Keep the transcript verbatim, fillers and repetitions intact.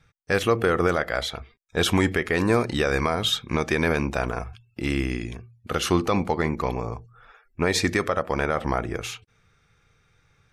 Es lo peor de la casa. Es muy pequeño y además no tiene ventana y resulta un poco incómodo. No hay sitio para poner armarios.